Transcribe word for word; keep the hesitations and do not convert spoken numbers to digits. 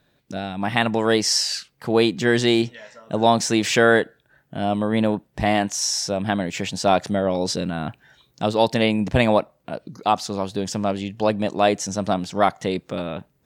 uh, my Hannibal Race Kuwait jersey, yeah, a long sleeve shirt, uh, merino pants, some Hammer Nutrition socks, Merrells, and uh, I was alternating depending on what uh, obstacles I was doing. Sometimes I used Blegmit lights and sometimes rock tape uh,